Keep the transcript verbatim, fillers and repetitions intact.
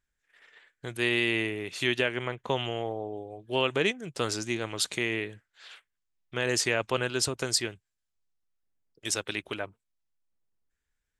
de Hugh Jackman como Wolverine, entonces digamos que merecía ponerle su atención esa película.